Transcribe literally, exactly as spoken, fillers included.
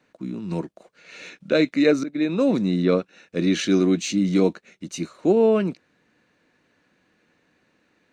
норку. «Дай-ка я загляну в нее», — решил ручеек, и тихонько